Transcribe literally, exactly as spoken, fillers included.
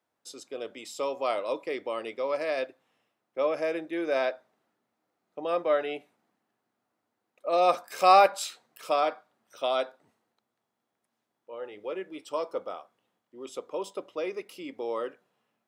This is going to be so viral. Okay, Barney, go ahead. Go ahead and do that. Come on, Barney. Oh, cut, cut, cut. Barney, what did we talk about? You were supposed to play the keyboard